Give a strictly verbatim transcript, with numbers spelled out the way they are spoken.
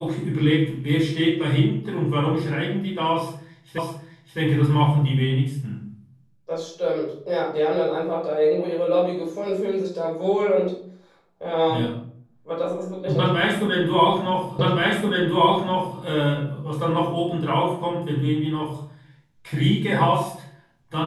überlegt, wer steht dahinter und warum schreiben die das? Ich, das, ich denke, das machen die wenigsten. Das stimmt. Ja, die haben dann einfach da irgendwo ihre Lobby gefunden, fühlen sich da wohl und ja, Ja. aber das ist wirklich Und dann weißt du, wenn du auch noch, dann weißt du, wenn du auch noch, äh, was dann noch oben drauf kommt, wenn du irgendwie noch Kriege hast,